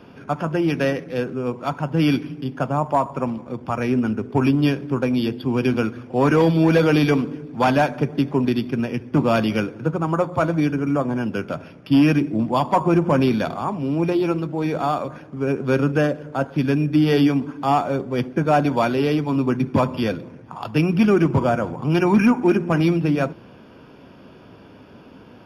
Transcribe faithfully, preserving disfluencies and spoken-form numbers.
ആ കഥയുടെ ആ കഥയിൽ ഈ കഥാപാത്രം പറയുന്നുണ്ട്, പൊളിഞ്ഞു തുടങ്ങിയ ചുവരുകൾ, ഓരോ മൂലകളിലും വല കെട്ടിക്കൊണ്ടിരിക്കുന്ന എട്ടുകാലികൾ. ഇതൊക്കെ നമ്മുടെ പല വീടുകളിലും അങ്ങനെ ഉണ്ട് കേട്ടോ. കീറി വാപ്പാക്കൊരു പണിയില്ല, ആ മൂലയിലൊന്ന് പോയി ആ വെറുതെ ആ ചിലന്തിയെയും ആ എട്ടുകാലി വലയെയും ഒന്ന് വെടിപ്പാക്കിയാൽ അതെങ്കിലും ഒരു ഉപകാരവും. അങ്ങനെ ഒരു ഒരു പണിയും ചെയ്യാത്ത